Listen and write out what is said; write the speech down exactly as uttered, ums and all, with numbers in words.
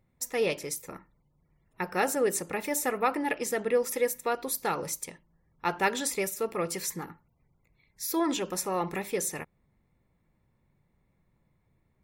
обстоятельства. Оказывается, профессор Вагнер изобрел средства от усталости, а также средства против сна. Сон же, по словам профессора,